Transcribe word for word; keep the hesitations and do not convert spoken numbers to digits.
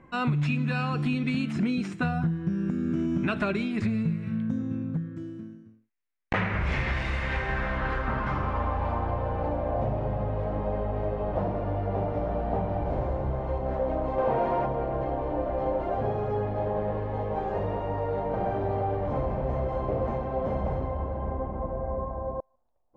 Mám čím dál tím víc místa na talíři.